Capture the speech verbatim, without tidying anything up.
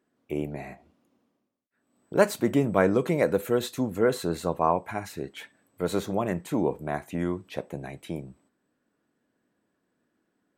Amen. Let's begin by looking at the first two verses of our passage, verses one and two of Matthew chapter nineteen.